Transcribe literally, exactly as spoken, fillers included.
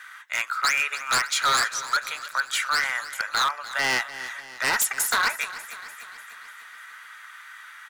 and creating my charts, looking for trends and all of that. That's exciting.